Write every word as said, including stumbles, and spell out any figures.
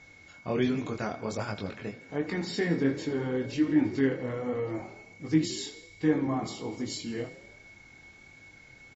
اوریدونکو ته وضاحت ورکړي. I can say that uh, during the uh, these ten months of this year